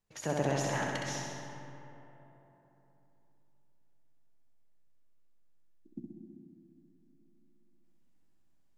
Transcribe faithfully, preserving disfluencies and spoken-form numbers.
extraterrestre antes.